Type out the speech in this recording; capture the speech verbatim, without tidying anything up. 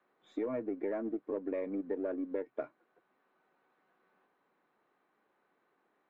Soluzione dei grandi problemi della libertà.